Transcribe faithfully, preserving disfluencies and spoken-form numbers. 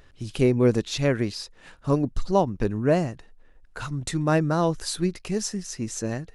He came where the cherries hung plump and red. "Come to my mouth, sweet kisses," he said.